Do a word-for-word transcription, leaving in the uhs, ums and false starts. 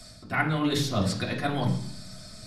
تعال نقول ايش صار. كان